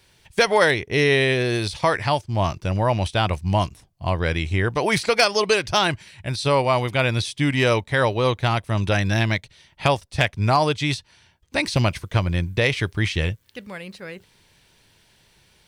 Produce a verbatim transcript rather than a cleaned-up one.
February is Heart Health Month, and we're almost out of month already here, but we've still got a little bit of time. And so uh, we've got in the studio Carol Wilcock from Dynamic Health Technologies. Thanks so much for coming in today. Sure appreciate it. Good morning, Troy.